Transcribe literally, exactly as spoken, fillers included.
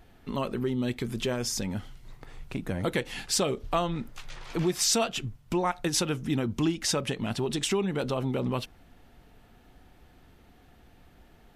like the remake of The Jazz Singer. Keep going. Okay, so um, with such black, sort of, you know, bleak subject matter, what's extraordinary about Diving Bell and the Butterfly